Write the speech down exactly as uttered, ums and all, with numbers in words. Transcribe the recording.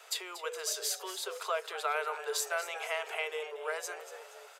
Two, with this exclusive collector's item, the stunning hand-painted resin